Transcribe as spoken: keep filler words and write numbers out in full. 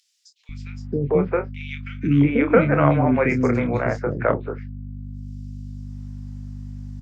cosas, y yo creo que no vamos a morir por ninguna de esas causas.